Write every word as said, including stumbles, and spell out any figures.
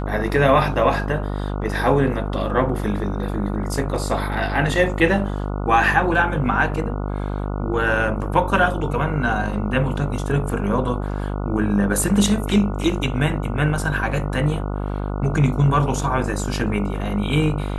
بعد كده واحدة واحدة بتحاول انك تقربه في ال- في ال- في ال- في السكة الصح. انا شايف كده، وهحاول اعمل معاه كده. وبفكر اخده كمان، آه، زي ما قلت لك نشترك في الرياضة وال... بس انت شايف ايه ال- ايه الادمان ادمان مثلا حاجات تانية ممكن يكون برضه صعب زي السوشيال ميديا؟ يعني ايه